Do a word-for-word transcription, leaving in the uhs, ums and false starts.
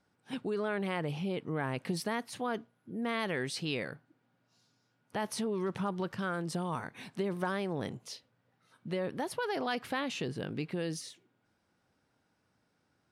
We learn how to hit right, because that's what matters here. That's who Republicans are. They're violent. They're, that's why they like fascism, because